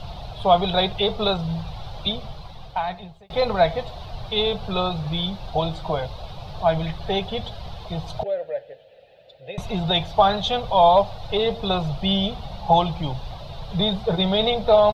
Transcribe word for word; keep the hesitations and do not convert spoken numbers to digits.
So I will write a plus b, and in second bracket a plus b whole square. I will take it in square bracket. This is the expansion of a plus b whole cube. This remaining term